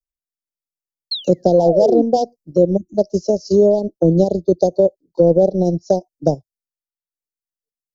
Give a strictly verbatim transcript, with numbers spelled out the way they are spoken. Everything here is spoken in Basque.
Eta laugarren bat demokratizazioan oinarritutako gobernantza da.